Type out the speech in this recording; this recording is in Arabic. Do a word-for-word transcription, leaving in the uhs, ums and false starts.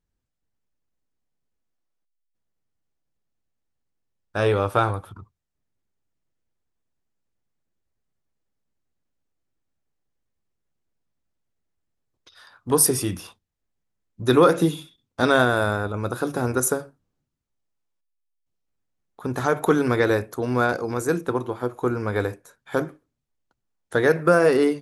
ايوه فاهمك فاهم. بص يا سيدي، دلوقتي انا لما دخلت هندسه كنت حابب كل المجالات، وما, وما زلت برضو حابب كل المجالات. حلو. فجت بقى ايه